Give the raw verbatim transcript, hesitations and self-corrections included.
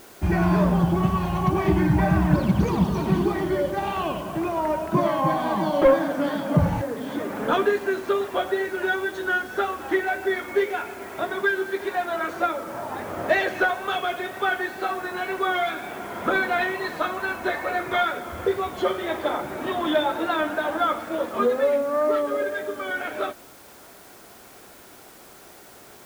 Now this is Super Diesel, the original sound, Killer Great Bigger. And I'm really picking another sound. There's some mama, the baddest sound in the world. Heard any sound and take for them girls. Big up Jamaica, New York, London, Rockford. What do you mean? What do you mean?